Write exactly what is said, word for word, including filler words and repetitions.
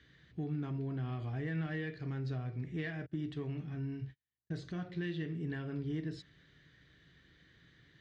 Om Namo Narayanaaya kann man sagen, Ehrerbietung an das Göttliche im Inneren jedes